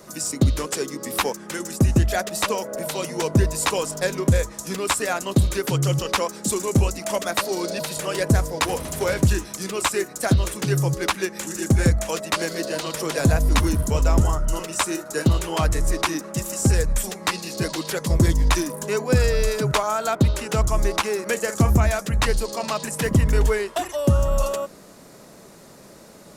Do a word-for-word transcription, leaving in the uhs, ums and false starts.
This thing we don't tell you before. May we still the trap is talk before you update discuss. L O L, you know say I not today for cho cho cho. So nobody call my phone if it's not yet time for work. For F J, you know say time not today for play play. We dey beg all the men make them not throw their life away. But that one, no me say they don't know how they take it. If he said two minutes, they go check on where you did. Hey way, while I pick it up come again. Make them come fire brigade to come and please take him away. Uh-oh.